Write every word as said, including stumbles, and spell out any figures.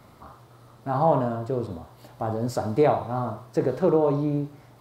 然后呢就什么把人闪掉，然后这个特洛伊